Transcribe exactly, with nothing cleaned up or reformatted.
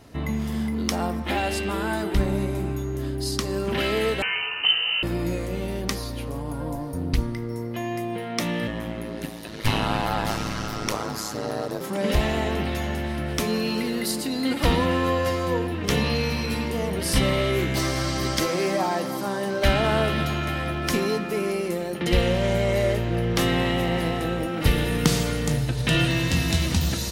Love passed my way, still without being strong. I once had a friend, he used to hold me and say, the day I'd find love, he'd be a dead man.